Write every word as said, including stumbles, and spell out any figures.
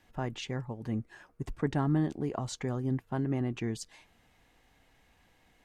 diversified shareholding with predominantly Australian fund managers